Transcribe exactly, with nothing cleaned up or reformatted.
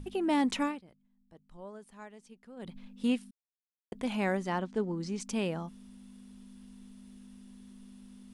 Thinking Man tried it, but pull as hard as he could, he f***ed the hairs out of the Woozy's tail.